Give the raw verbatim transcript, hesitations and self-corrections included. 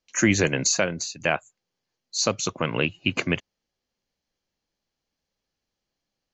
treason and sentenced to death. Subsequently, he committed